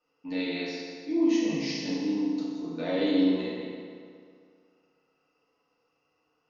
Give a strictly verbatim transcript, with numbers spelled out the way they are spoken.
Nenna-as: Iwacu annect-nni n tqeḍɛiyin?